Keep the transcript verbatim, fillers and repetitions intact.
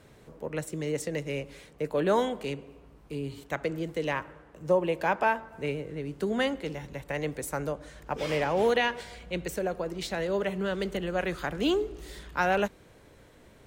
por las inmediaciones de, de Colón, que eh, está pendiente la doble capa de, de bitumen, que la, la están empezando a poner ahora. Empezó la cuadrilla de obras nuevamente en el barrio Jardín, a dar las